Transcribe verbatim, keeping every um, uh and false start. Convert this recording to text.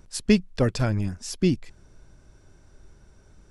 Speak, D'Artagnan, speak.